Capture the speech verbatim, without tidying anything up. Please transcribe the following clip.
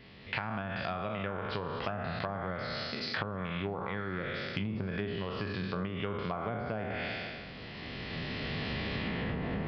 comment, uh, let me know what sort of plat progress is occurring in your area. If you need some additional assistance from me, go to my website.